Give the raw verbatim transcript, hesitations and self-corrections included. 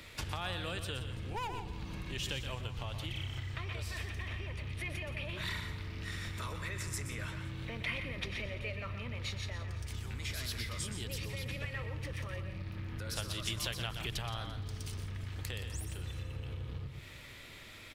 Hi Leute. Wow. Hier steigt auch eine Party. Alles ist repariert. Sind Sie okay? Warum helfen Sie mir? Wenn Titan endlich findet, werden noch mehr Menschen sterben. Nicht eingeschlossen. Jetzt los. Wenn Sie meiner Route folgen. Das haben Sie Dienstagnacht getan. Okay, Route.